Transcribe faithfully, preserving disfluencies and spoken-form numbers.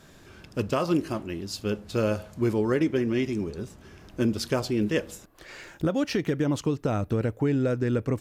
A dozen companies that uh, we've already been meeting with and discussing in depth. La voce che abbiamo ascoltato era quella del professor